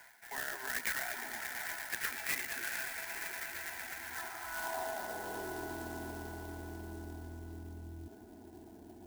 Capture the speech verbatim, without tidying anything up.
wherever I travel, it's with Jesus.